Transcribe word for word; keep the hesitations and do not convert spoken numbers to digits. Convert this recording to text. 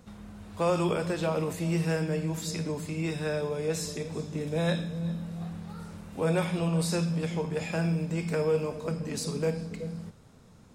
قالوا أتجعل فيها من يفسد فيها ويسفك الدماء ونحن نسبح بحمدك ونقدس لك